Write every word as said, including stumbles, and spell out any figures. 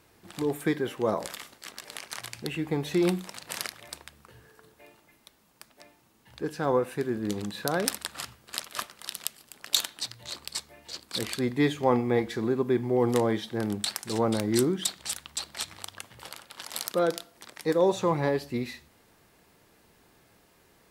will fit as well. As you can see, that's how I fitted it inside. Actually, this one makes a little bit more noise than the one I used. But it also has these